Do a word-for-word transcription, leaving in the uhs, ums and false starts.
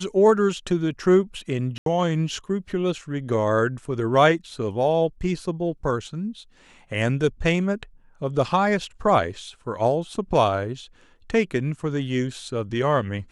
orders to the troops enjoined scrupulous regard for the rights of all peaceable persons and the payment of the highest price for all supplies taken for the use of the army.